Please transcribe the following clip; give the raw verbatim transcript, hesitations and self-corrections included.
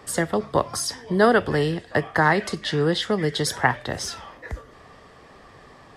several books, notably "A Guide to Jewish Religious Practice".